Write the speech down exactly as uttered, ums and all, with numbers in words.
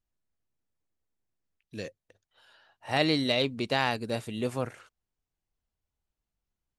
لا. هل اللعيب بتاعك ده في الليفر؟